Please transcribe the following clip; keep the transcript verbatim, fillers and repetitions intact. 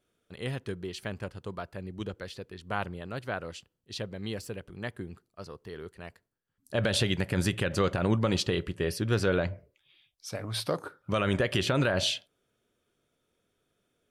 élhetőbbé és fenntarthatóbbá tenni Budapestet és bármilyen nagyvárost, és ebben mi a szerepünk nekünk, az ott élőknek. Ebben segít nekem Zickert Zoltán urbanista építész. Üdvözöllek! Szervusztok! Valamint Ekés András.